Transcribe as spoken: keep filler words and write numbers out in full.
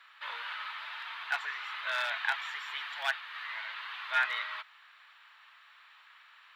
Access uh access one បាទនេះ